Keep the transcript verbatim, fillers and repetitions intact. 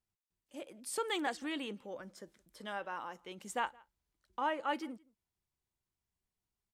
something that's really important to to know about, I think, is that I, I didn't